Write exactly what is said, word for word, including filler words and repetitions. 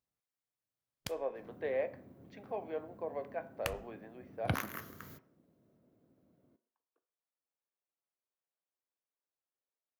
Doedd o ddim yn deg. Ti'n cofio nhw'n gorfod gadael o flwyddyn dwytha?